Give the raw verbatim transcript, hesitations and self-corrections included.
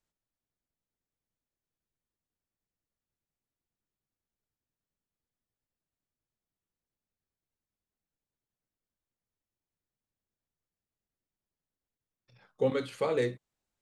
Como eu te falei.